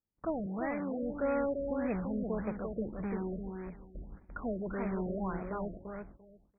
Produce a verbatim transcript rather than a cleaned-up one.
ก่อนหน้านี้ก็เห็นทำตัวปกติดีใครจะไปรู้ว่าเรา